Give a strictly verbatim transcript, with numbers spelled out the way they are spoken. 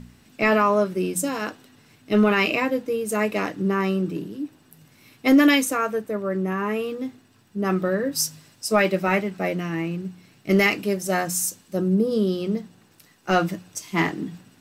add all of these up, and when I added these I got ninety, and then I saw that there were nine numbers, so I divided by nine, and that gives us the mean of ten.